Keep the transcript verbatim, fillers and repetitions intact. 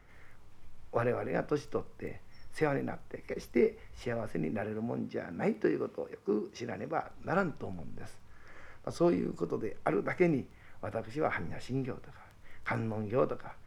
我々が年取って世話になって決して幸せになれるもんじゃないということをよく知らねばならんと思うんです。そういうことであるだけに私は般若心経とか観音経とか